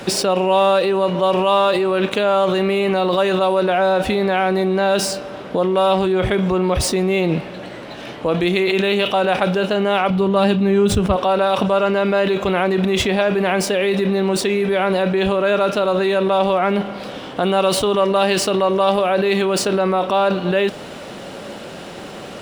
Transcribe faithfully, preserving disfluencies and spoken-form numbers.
السراء والضراء والكاظمين الغيظ والعافين عن الناس والله يحب المحسنين. وبه إليه قال حدثنا عبد الله بن يوسف قال أخبرنا مالك عن ابن شهاب عن سعيد بن المسيب عن أبي هريرة رضي الله عنه أن رسول الله صلى الله عليه وسلم قال ليس